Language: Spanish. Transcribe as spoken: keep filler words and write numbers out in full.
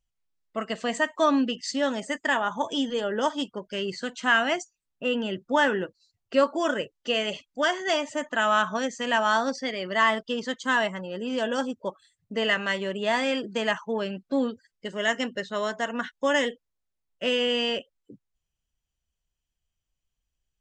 porque fue esa convicción, ese trabajo ideológico que hizo Chávez en el pueblo. ¿Qué ocurre? Que después de ese trabajo, de ese lavado cerebral que hizo Chávez a nivel ideológico de la mayoría de, de la juventud, que fue la que empezó a votar más por él, eh,